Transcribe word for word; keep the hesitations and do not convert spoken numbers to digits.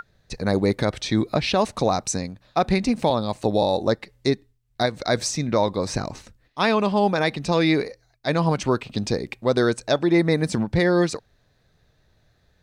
and I wake up to a shelf collapsing, a painting falling off the wall. Like it, I've I've seen it all go south. I own a home, and I can tell you, I know how much work it can take, whether it's everyday maintenance and repairs